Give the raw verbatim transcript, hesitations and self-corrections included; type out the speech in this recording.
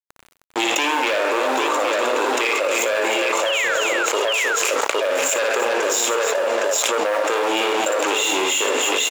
We think we are going to continue to take a fairly cautious approach and flatten the slope of monetary appreciation.